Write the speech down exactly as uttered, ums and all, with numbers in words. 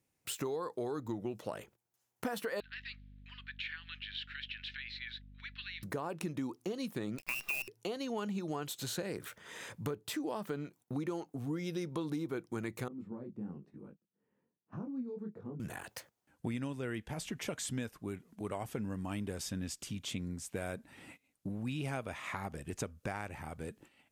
Store or Google Play. Pastor Ed, I think one of the challenges Christians face is we believe God can do anything, anyone He wants to save. But too often, we don't really believe it when it comes right down to it. How do we overcome that? Well, you know, Larry, Pastor Chuck Smith would, would often remind us in his teachings that we have a habit. It's a bad habit.